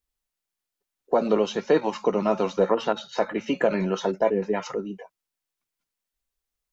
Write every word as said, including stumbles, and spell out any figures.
Cuando los efebos coronados de rosas sacrifican en los altares de Afrodita.